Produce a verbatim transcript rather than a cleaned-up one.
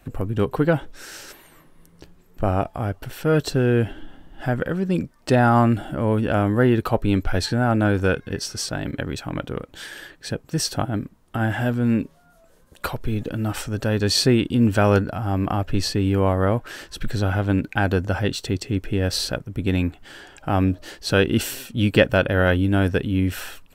I'll probably do it quicker. But I prefer to have everything down or um, ready to copy and paste, because now I know that it's the same every time I do it. Except this time I haven't copied enough of the data. See invalid um, R P C U R L. It's because I haven't added the H T T P S at the beginning. Um, so if you get that error, you know that you've